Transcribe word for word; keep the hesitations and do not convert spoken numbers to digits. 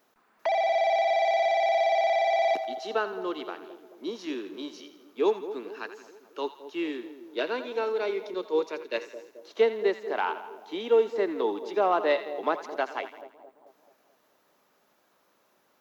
いちばん乗り場ににじゅうにじよんぷん発特急柳ヶ浦行きの到着です。危険ですから黄色い線の内側でお待ちください。